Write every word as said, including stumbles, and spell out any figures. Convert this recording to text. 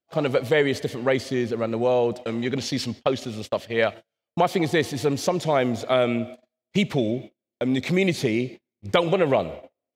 kind of at various different races around the world. Um, you're going to see some posters and stuff here. My thing is this, is um, sometimes um, people in the community don't want to run.